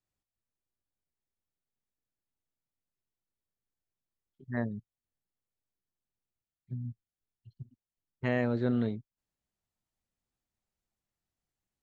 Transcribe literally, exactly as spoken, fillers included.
হ্যাঁ। হুম। হ্যাঁ, ওজন্যই।